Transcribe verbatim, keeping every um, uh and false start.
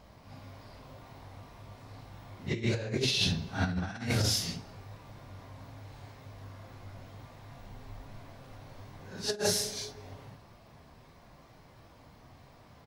declaration and manifesting. Just